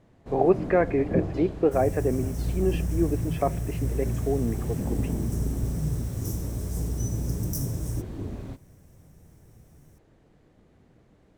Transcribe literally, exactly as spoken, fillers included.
Boruska gilt als Wegbereiter der medizinisch-biowissenschaftlichen Elektronenmikroskopie.